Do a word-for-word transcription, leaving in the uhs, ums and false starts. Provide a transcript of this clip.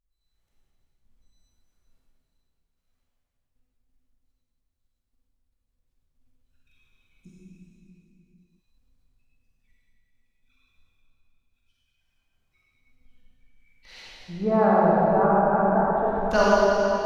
Yeah, that, that, that just felt